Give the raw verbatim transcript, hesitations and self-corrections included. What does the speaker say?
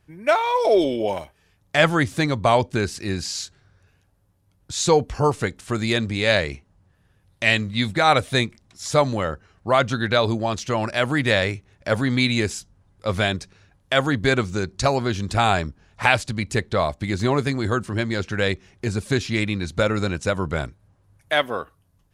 No. Everything about this is so perfect for the N B A. And you've got to think somewhere, Roger Goodell, who wants to own every day, every media event, every bit of the television time, has to be ticked off, because the only thing we heard from him yesterday is officiating is better than it's ever been. Ever.